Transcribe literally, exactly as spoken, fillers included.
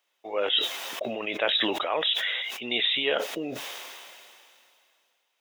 les comunitats locals inicia un